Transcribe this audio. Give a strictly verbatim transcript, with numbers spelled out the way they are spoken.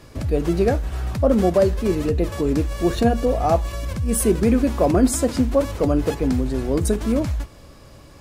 कर दीजिएगा। और मोबाइल की रिलेटेड कोई भी क्वेश्चन है तो आप इस वीडियो के कमेंट सेक्शन पर कमेंट करके मुझे बोल सकती हो।